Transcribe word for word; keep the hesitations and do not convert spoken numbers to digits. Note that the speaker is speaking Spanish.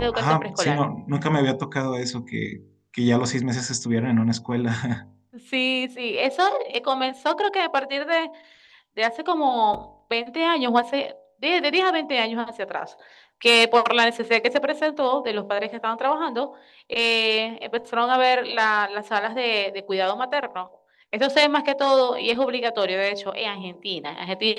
educación Ajá, sí, preescolar. no, nunca me había tocado eso, que que ya a los seis meses estuvieran en una escuela. Sí, sí, eso, eh, comenzó creo que a partir de de hace como veinte años o hace de de diez a veinte años hacia atrás, que por la necesidad que se presentó de los padres que estaban trabajando, eh, empezaron a ver la las salas de de cuidado materno. Eso se ve más que todo y es obligatorio, de hecho, en Argentina. En Argentina